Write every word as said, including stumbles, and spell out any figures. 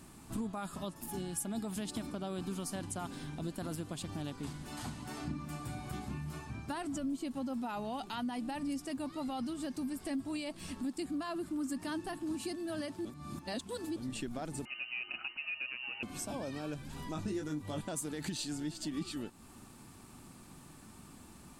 próbach od samego września wkładały dużo serca, aby teraz wypaść jak najlepiej. Bardzo mi się podobało, a najbardziej z tego powodu, że tu występuje w tych małych muzykantach mój siedmioletni Ludwik. Mi się bardzo pisała, no ale mamy jeden parasol, jakoś się zmieściliśmy.